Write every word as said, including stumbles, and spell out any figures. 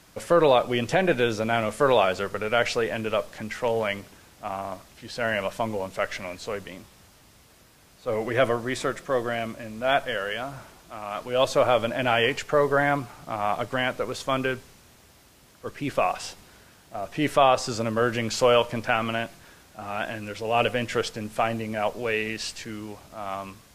fertilizer. We intended it as a nano-fertilizer, but it actually ended up controlling uh, Fusarium, a fungal infection on soybean. So we have a research program in that area. Uh, we also have an N I H program, uh, a grant that was funded for P FAS. Uh, P FAS is an emerging soil contaminant, uh, and there's a lot of interest in finding out ways to um,